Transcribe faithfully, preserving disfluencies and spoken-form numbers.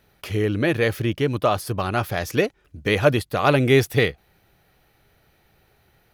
کھیل میں ریفری کے متعصبانہ فیصلے بے حد اشتعال انگیز تھے۔